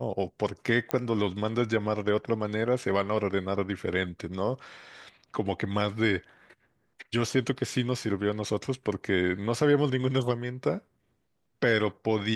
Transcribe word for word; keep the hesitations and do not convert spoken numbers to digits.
o por qué cuando los mandas llamar de otra manera se van a ordenar diferente, ¿no? Como que más de, yo siento que sí nos sirvió a nosotros porque no sabíamos ninguna herramienta, pero podíamos